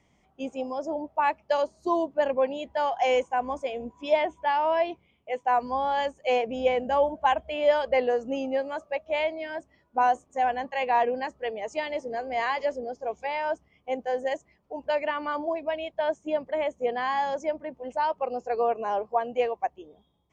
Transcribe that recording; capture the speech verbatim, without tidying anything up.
Hicimos un pacto súper bonito, eh, estamos en fiesta hoy, estamos eh, viendo un partido de los niños más pequeños, va, se van a entregar unas premiaciones, unas medallas, unos trofeos, entonces un programa muy bonito, siempre gestionado, siempre impulsado por nuestro gobernador Juan Diego Patiño.